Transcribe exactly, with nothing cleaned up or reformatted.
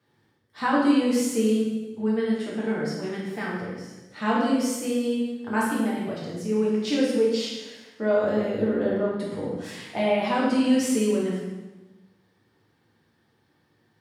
How do you see women entrepreneurs, women founders? How do you see, I'm asking many questions, you will choose which road, uh, road to pull. Uh, how do you see women